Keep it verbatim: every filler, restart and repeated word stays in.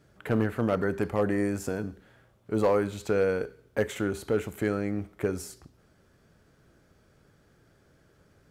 come here for my birthday parties, and it was always just a extra special feeling because